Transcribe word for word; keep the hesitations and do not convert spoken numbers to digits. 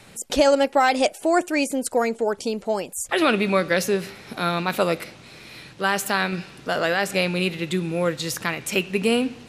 Kayla McBride hit four threes and scoring fourteen points. I just want to be more aggressive. Um, I felt like last time, like last game, we needed to do more to just kind of take the game.